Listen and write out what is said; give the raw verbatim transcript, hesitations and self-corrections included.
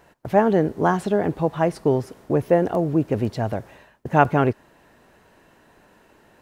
are found in Lassiter and Pope High Schools within a week of each other. The Cobb County